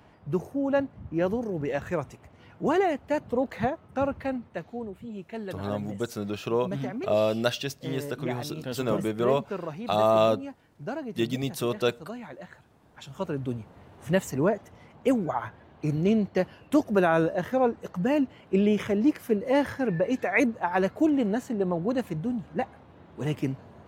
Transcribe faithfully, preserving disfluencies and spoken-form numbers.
دخولا يضر بآخرتك، ولا تتركها تركا تكون فيه كلا. To nám vůbec nedošlo. Naštěstí nic takového se neobjevilo. A jediný co, tak عشان خاطر الدنيا. في نفس الوقت اوعى ان انت تقبل على الآخرة الإقبال اللي يخليك في الآخر بقيت عبء على كل الناس اللي موجودة في الدنيا، لا، ولكن